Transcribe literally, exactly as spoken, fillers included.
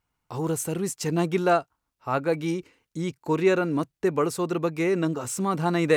ಅವ್ರ ಸರ್ವಿಸ್ ಚೆನ್ನಾಗಿಲ್ಲ, ಹಾಗಾಗಿ ಈ ಕೊರಿಯರ್ ಅನ್ ಮತ್ತೆ ಬಳಸೋದ್ರ ಬಗ್ಗೆ ನಂಗ್ ಅಸ್ಮಾಧಾನ ಇದೆ.